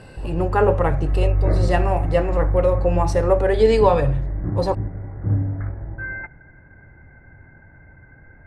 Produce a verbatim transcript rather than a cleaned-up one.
y nunca lo practiqué, entonces ya no, ya no recuerdo cómo hacerlo, pero yo digo, a ver, o sea...